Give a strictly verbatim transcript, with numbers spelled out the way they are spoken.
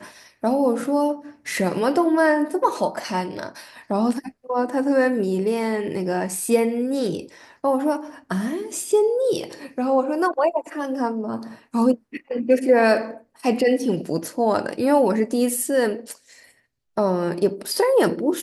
然后我说什么动漫这么好看呢？然后他说他特别迷恋那个仙逆，然后我说啊仙逆，然后我说那我也看看吧，然后一看就是还真挺不错的，因为我是第一次，嗯、也不虽然也不